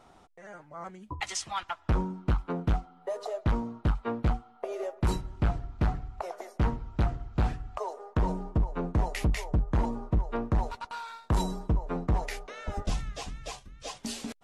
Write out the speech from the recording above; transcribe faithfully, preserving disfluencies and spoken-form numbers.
Damn, mommy. I just want to. That you beat it. If it's cool, cool, cool, cool, cool, cool, cool, cool, cool.